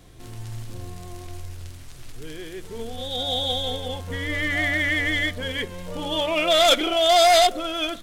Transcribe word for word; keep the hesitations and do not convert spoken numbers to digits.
Et tout quitter pour la gratte